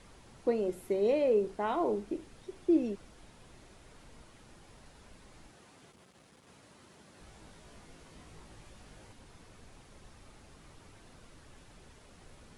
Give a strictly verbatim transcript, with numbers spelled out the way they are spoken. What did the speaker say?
conhecer e tal? O que, que, que-